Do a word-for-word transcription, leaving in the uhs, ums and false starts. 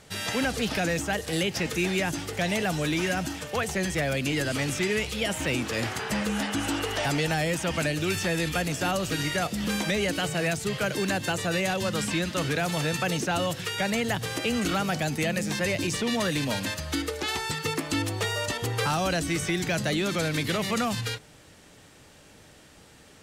Una pizca de sal, leche tibia, canela molida o esencia de vainilla también sirve y aceite. También a eso, para el dulce de empanizado se necesita media taza de azúcar, una taza de agua, doscientos gramos de empanizado, canela en rama cantidad necesaria y zumo de limón. Ahora sí, Silka, te ayudo con el micrófono.